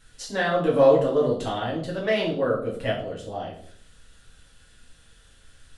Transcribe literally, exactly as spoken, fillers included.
Let's now devote a little time to the main work of Kepler's life.